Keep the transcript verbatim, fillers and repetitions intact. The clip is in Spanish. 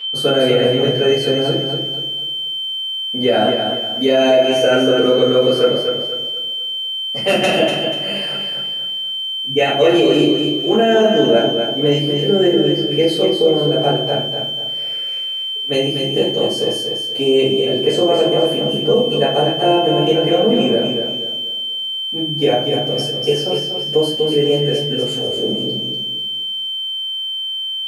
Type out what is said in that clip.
Suena bien, muy tradicional. Ya, ya quizás lo probó con los ojos cerrados. Ya, oye, y una duda. Me dijiste lo del queso con la palta. Me dijiste entonces que el queso va rallado finito y la palta me imagino que va molida. Ya, ya, entonces, esos dos ingredientes los uní.